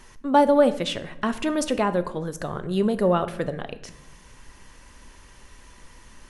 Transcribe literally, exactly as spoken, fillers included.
By the way, Fisher, after Mister Gathercole has gone, you may go out for the night.